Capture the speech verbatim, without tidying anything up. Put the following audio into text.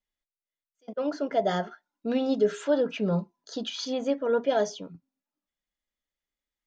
C'est donc son cadavre, muni de faux documents, qui est utilisé pour l'opération.